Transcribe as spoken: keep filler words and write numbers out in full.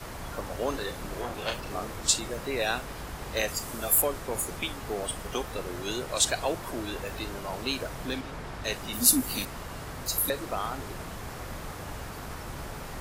kommer rundt, og jeg kommer rundt i rigtig mange butikker, det er, at når folk går forbi vores produkter derude og skal afkode, at det er nogle magneter, men at de ligesom kan tage fat i varen.